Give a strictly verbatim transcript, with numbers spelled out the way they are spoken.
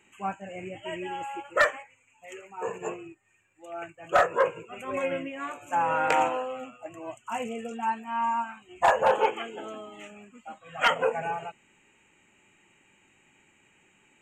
water area to Venus dito. Hello, Mami. Buwan, dami dito. Sa, ano, ay, hello, Nanang. Hello, hello. Tapos lang, kararak.